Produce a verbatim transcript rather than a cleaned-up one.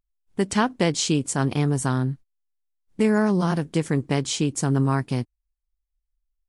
The top bed sheets on Amazon. There are a lot of different bed sheets on the market.